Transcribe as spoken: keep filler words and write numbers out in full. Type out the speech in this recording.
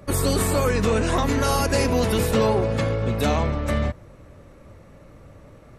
I'm so sorry, but I'm not able to slow me down.